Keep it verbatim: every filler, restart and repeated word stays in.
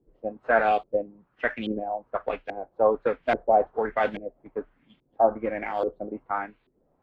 and setup and checking email and stuff like that. So, so that's why it's forty-five minutes, because it's hard to get an hour of somebody's time.